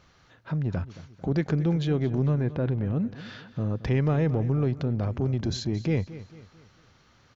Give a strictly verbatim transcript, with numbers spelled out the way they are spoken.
합니다. 고대 근동 지역의 문헌에 따르면 어, 대마에 머물러 있던 나보니두스에게